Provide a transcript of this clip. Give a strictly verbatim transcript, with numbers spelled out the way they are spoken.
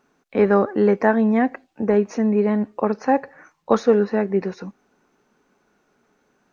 Edo letaginak deitzen diren hortzak oso luzeak dituzu.